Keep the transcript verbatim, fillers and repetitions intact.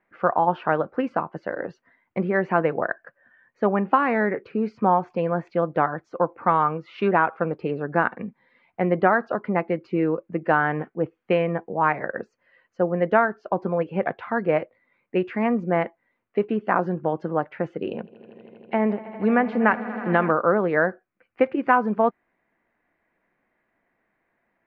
for all Charlotte police officers, and here's how they work. So when fired, two small stainless steel darts or prongs shoot out from the taser gun, and the darts are connected to the gun with thin wires. So when the darts ultimately hit a target, they transmit fifty thousand volts of electricity. And we mentioned that number earlier, fifty thousand volts